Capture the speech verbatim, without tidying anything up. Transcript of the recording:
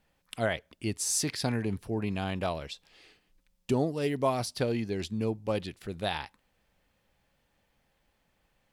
All right, it's six hundred forty-nine dollars. Don't let your boss tell you there's no budget for that.